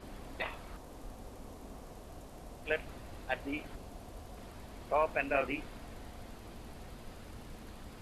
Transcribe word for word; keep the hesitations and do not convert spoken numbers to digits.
At the top end of the